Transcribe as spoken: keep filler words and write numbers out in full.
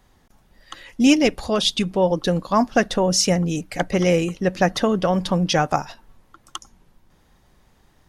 L'île est proche du bord d'un grand plateau océanique appelé le plateau d'Ontongjava.